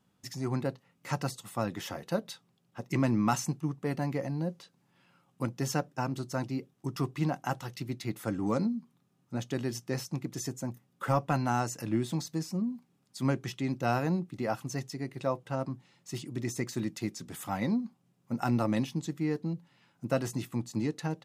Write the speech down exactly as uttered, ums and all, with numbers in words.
Jahrhundert katastrophal gescheitert, hat immer in Massenblutbädern geendet und deshalb haben sozusagen die Utopien an Attraktivität verloren. An der Stelle dessen gibt es jetzt ein körpernahes Erlösungswissen, zum Beispiel bestehend darin, wie die achtundsechziger geglaubt haben, sich über die Sexualität zu befreien und anderer Menschen zu werden. Und da das nicht funktioniert hat,